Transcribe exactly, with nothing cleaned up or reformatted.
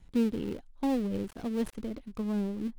duty always elicited a groan.